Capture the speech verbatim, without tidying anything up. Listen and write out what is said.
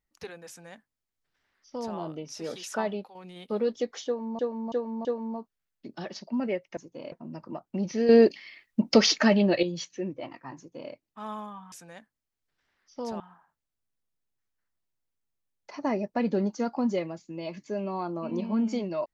てるんですね。そうなんですよ。光プロジェクションもあれそこまでやってたで、なんかまあ水と光の演出みたいな感じで。ああですね。そう。ただやっぱり土日は混んじゃいますね。普通のあの日本人の